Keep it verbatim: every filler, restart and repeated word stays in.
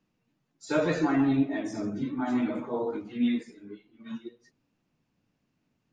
Surface mining and some deep mining of coal continues in the immediate